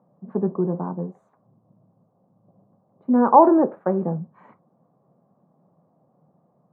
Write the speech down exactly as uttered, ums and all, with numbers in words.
and for the good of others. Do you know, ultimate freedom